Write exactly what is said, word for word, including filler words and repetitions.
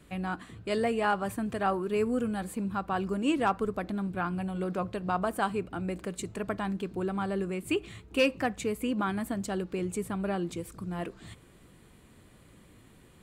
ఆయన ఎల్లయ్య, వసంతరావు, రేవూరు నరసింహ పాల్గొని రాపూరు పట్టణం ప్రాంగణంలో డాక్టర్ బాబాసాహెబ్ అంబేద్కర్ చిత్రపటానికి పూలమాలలు వేసి కేక్ కట్ చేసి బాణసంచాలు పేల్చి సంబరాలు చేసుకున్నారు.